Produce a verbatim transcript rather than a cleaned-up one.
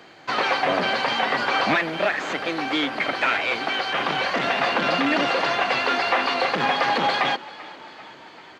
Manrak sa hindi kartae.